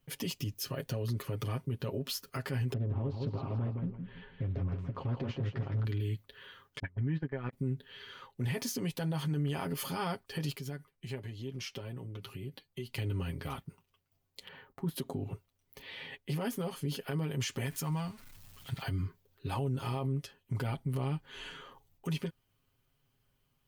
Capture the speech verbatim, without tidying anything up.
die zweitausend Quadratmeter Obstacker hinter dem Haus zu bearbeiten. Wir haben damals eine Kräuterschnecke angelegt, einen Gemüsegarten. Und hättest du mich dann nach einem Jahr gefragt, hätte ich gesagt, ich habe hier jeden Stein umgedreht, ich kenne meinen Garten. Pustekuchen. Ich weiß noch, wie ich einmal im Spätsommer an einem lauen Abend im Garten war und ich bin